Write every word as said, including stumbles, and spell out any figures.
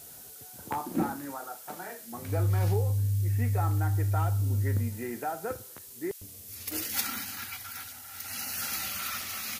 आपका आने वाला समय मंगलमय हो, इसी कामना के साथ मुझे दीजिए इजाजत।